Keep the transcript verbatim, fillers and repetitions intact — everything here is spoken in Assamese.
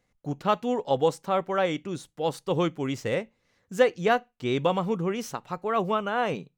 কোঠাটোৰ অৱস্থাৰ পৰা এইটো স্পষ্ট হৈ পৰিছে যে ইয়াক কেইবামাহো ধৰি চাফা কৰা হোৱা নাই